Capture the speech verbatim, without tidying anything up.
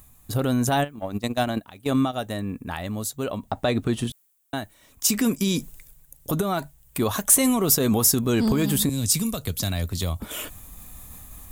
서른 살 뭐 언젠가는 아기 엄마가 된 나의 모습을 아빠에게 보여줄 수 있지만 지금 이 고등학교 학생으로서의 모습을 음. 보여줄 수 있는 건 지금밖에 없잖아요. 그죠?